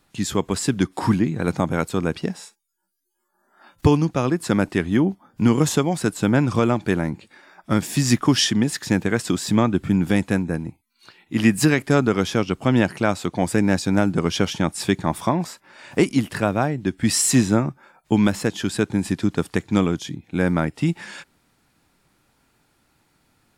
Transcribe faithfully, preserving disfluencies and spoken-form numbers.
qu'il soit possible de couler à la température de la pièce? Pour nous parler de ce matériau, nous recevons cette semaine Roland Pélenque, un physico-chimiste qui s'intéresse au ciment depuis une vingtaine d'années. Il est directeur de recherche de première classe au Conseil national de recherche scientifique en France et il travaille depuis six ans au Massachusetts Institute of Technology, le M I T.